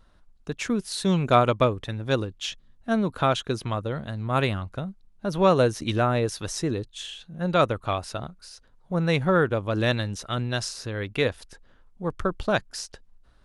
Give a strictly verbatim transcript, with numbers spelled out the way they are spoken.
The truth soon got about in the village, and Lukashka's mother and Maryanka, as well as Elias Vasilich and other Cossacks, when they heard of Olenin's unnecessary gift, were perplexed.